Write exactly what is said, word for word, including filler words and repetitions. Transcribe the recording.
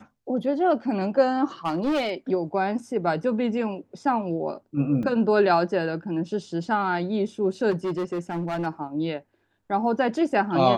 我觉得这个可能跟行业有关系吧，就毕竟像我更多了解的可能是时尚啊、艺术、设计这些相关的行业，然后在这些行业